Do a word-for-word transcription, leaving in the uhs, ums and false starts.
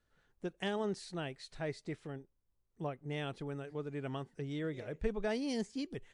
that Allen's snakes taste different, like now to when they what they did a month, a year ago. Yeah. People go, yeah, it's stupid.